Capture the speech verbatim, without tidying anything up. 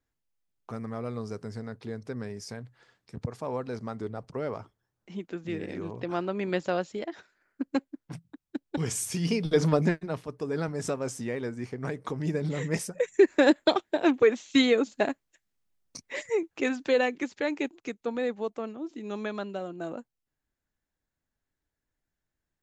Cuando me hablan los de atención al cliente, me dicen que por favor les mande una prueba. Y tú Y dices, digo, te mando mi mesa vacía. pues sí, les mandé una foto de la mesa vacía y les dije, no hay comida en la mesa. Pues sí, o sea, ¿qué esperan? ¿Qué esperan que, que tome de foto, no? Si no me ha mandado nada.